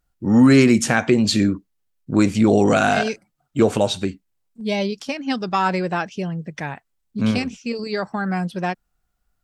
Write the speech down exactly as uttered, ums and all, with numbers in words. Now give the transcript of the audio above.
really tap into with your uh, you, your philosophy. Yeah, you can't heal the body without healing the gut. You mm. can't heal your hormones without